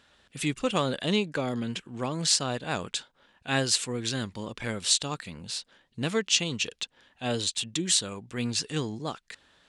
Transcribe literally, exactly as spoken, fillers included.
If you put on any garment wrong side out, as for example a pair of stockings, never change it, as to do so brings ill luck.